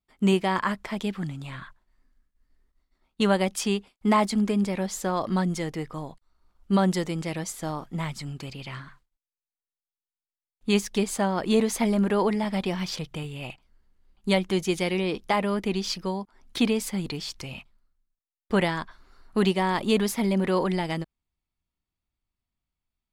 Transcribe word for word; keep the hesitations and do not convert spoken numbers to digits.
네가 악하게 보느냐? 이와 같이 나중된 자로서 먼저 되고 먼저 된 자로서 나중되리라. 예수께서 예루살렘으로 올라가려 하실 때에 열두 제자를 따로 데리시고 길에서 이르시되, 보라, 우리가 예루살렘으로 올라가노